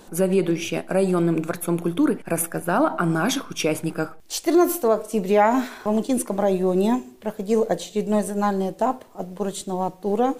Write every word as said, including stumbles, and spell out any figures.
Заведующая районным дворцом культуры рассказала о наших участниках. четырнадцатого октября в Амутинском районе проходил очередной зональный этап отборочного тура